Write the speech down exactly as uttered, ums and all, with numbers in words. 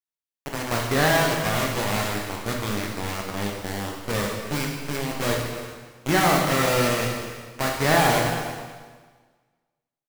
Yeah, uh, my dad